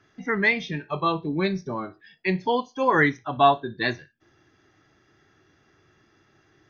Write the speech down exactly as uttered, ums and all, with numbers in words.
information about the windstorms and told stories about the desert.